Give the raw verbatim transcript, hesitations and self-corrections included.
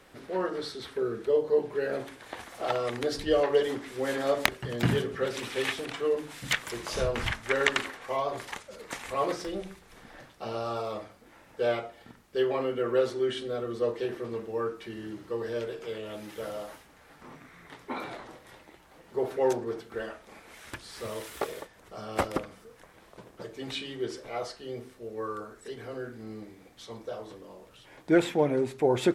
Before, this is for GOCO grant. Um, Misty already went up and did a presentation to them. It sounds very pro- promising uh, that they wanted a resolution that it was okay from the board to go ahead and uh, go forward with the grant. So uh, I think she was asking for eight hundred and some thousand dollars. This one is for six